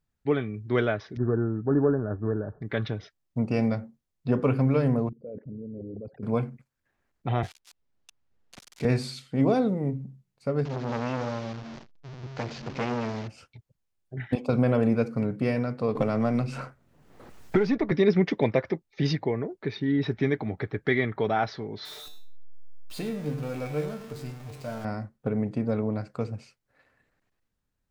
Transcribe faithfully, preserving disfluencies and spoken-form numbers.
Fútbol en duelas, digo, el voleibol en las duelas, en canchas. Entiendo. Yo, por ejemplo, a mí me gusta también el básquetbol, Ajá. que es igual, ¿sabes? Más movido, canchas pequeñas. Necesitas menos habilidad con el pie, ¿no? Todo con las manos. Pero siento que tienes mucho contacto físico, ¿no? Que sí se tiende como que te peguen codazos. Sí, dentro de las reglas, pues sí, está permitido algunas cosas.